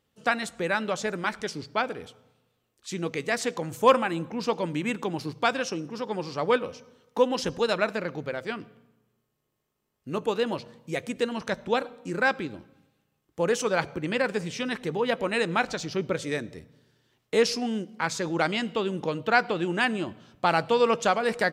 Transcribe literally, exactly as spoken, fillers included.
están esperando a ser más que sus padres, sino que ya se conforman incluso con vivir como sus padres o incluso como sus abuelos. ¿Cómo se puede hablar de recuperación? No podemos, y aquí tenemos que actuar y rápido. Por eso, de las primeras decisiones que voy a poner en marcha si soy presidente, es un aseguramiento de un contrato de un año para todos los chavales que